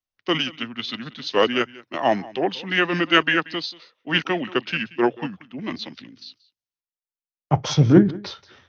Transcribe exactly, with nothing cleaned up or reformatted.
lite hur det ser ut i Sverige med antal som lever med diabetes och vilka olika typer av sjukdomen som finns. Absolut.